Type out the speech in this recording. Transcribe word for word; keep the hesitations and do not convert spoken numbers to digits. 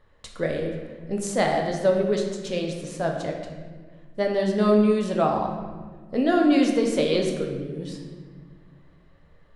grave, and said, as though he wished to change the subject, "Then there's no news at all. And no news, they say, is good news."